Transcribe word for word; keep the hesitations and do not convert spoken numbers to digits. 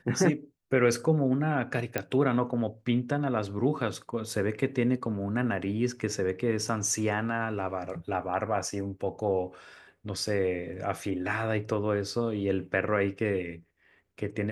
Sí, pero es como una caricatura, ¿no? Como pintan a las brujas. co- Se ve que tiene como una nariz, que se ve que es anciana, la bar- la barba así un poco, no sé, afilada y todo eso, y el perro ahí que, que tiene